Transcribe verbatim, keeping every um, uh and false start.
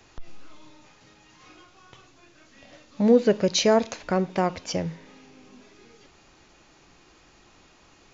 музыка чарт вконтакте